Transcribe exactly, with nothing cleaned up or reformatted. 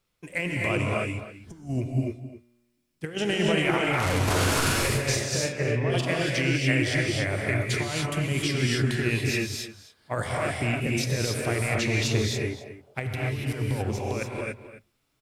anybody who, there isn't anybody out there that has as much energy as you have in trying to make sure your kids are happy instead of financially stable. I do believe they're both, but